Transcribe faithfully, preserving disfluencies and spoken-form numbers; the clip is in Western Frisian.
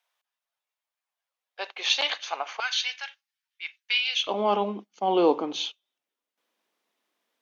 It gesicht fan 'e foarsitter wie peasoanrûn fan lulkens.